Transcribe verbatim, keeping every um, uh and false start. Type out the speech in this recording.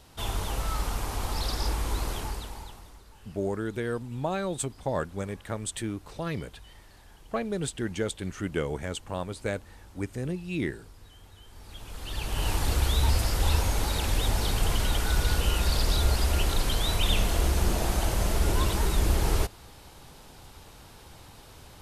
border, they're miles apart when it comes to climate. Prime Minister Justin Trudeau has promised that within a year,